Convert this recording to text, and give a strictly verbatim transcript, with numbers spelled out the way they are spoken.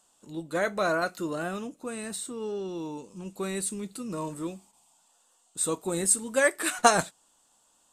Lugar barato lá eu não conheço, não conheço muito não, viu? Eu só conheço lugar caro.